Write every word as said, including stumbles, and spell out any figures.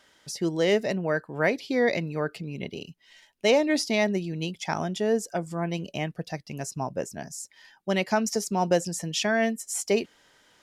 who live and work right here in your community. They understand the unique challenges of running and protecting a small business. When it comes to small business insurance, State